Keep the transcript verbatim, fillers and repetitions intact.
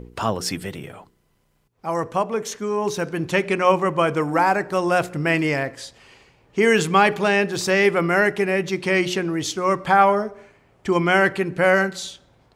Policy Video. Our public schools have been taken over by the radical left maniacs. Here is my plan to save American education, restore power to American parents,